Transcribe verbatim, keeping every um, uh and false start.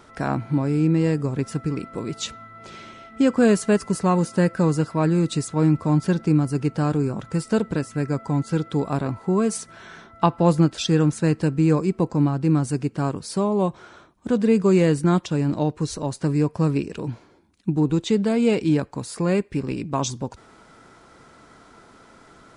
Moje ime je Gorica Pilipović. Iako je svetsku slavu stekao zahvaljujući svojim koncertima za gitaru i orkestar, pre svega koncertu Aranjuez, a poznat širom sveta bio i po komadima za gitaru solo, Rodrigo je značajan opus ostavio klaviru. Budući da je, iako slep ili baš zbog